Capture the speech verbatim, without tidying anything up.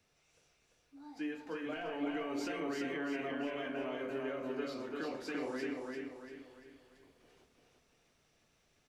See, it's pretty loud. I'm going to go to single reed here, and then I blow it, and then I go through the other. This is acrylic single reed.